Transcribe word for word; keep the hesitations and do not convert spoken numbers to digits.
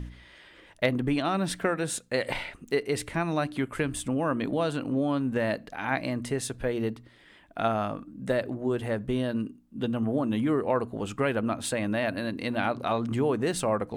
And to be honest, Curtis, it's kind of like your Crimson Worm. It wasn't one that I anticipated uh, that would have been the number one. Now, your article was great. I'm not saying that. And, and I, I'll enjoy this article